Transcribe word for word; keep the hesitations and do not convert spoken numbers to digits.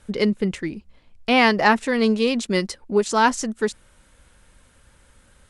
infantry, and after an engagement which lasted for